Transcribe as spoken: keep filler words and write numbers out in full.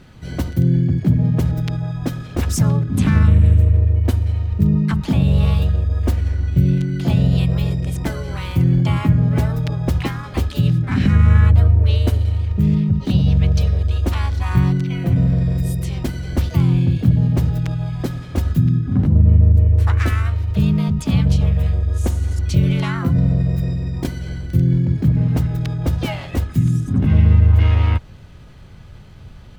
So tired of playing, playing with this bow and arrow. Gonna give my heart away, leave it to the other girls to play. For I've been a temptress too long.